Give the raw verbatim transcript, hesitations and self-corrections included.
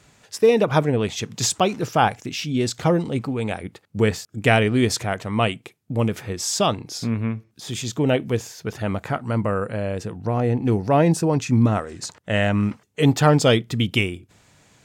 So they end up having a relationship, despite the fact that she is currently going out with Gary Lewis' character, Mike, one of his sons. Mm-hmm. So she's going out with, with him. I can't remember, uh, is it Ryan? No, Ryan's the one she marries. Um, and turns out to be gay.